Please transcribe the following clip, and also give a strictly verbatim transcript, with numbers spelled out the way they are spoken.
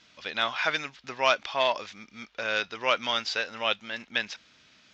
of it. Now, having the, the right part of uh, the right mindset and the right men- mentality